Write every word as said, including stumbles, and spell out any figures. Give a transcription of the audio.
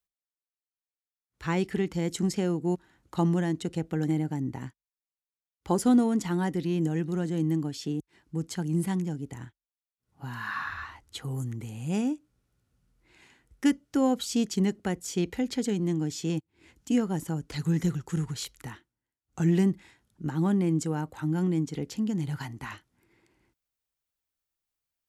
바이크를 대충 세우고 건물 안쪽 갯벌로 내려간다. 벗어놓은 장화들이 널브러져 있는 것이 무척 인상적이다. 와, 좋은데? 끝도 없이 진흙밭이 펼쳐져 있는 것이 뛰어가서 대굴대굴 구르고 싶다. 얼른 망원 렌즈와 관광 렌즈를 챙겨 내려간다.